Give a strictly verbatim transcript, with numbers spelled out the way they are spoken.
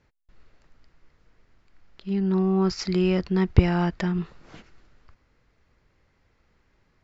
кино след на пятом